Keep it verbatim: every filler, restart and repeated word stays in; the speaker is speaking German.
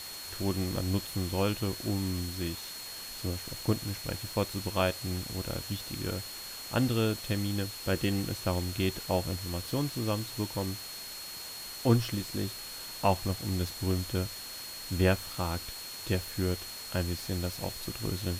Methoden man nutzen sollte, um sich zum Beispiel auf Kundengespräche vorzubereiten oder wichtige andere Termine, bei denen es darum geht, auch Informationen zusammenzubekommen. Und schließlich auch noch um das berühmte Wer fragt, der führt, ein bisschen das aufzudröseln.